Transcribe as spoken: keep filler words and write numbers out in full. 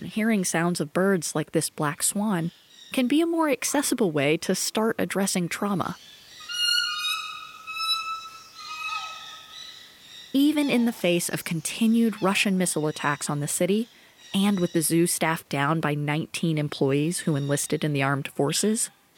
hearing sounds of birds like this black swan can be a more accessible way to start addressing trauma. Even in the face of continued Russian missile attacks on the city, and with the zoo staffed down by nineteen employees who enlisted in the armed forces,